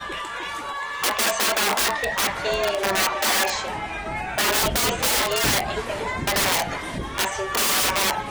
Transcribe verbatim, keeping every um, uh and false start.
a questão da aqui, aqui no Nordeste também tem seria, assim,